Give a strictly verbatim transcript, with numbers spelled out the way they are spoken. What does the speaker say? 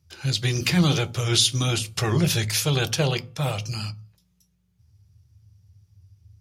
has been Canada Post's most prolific philatelic partner.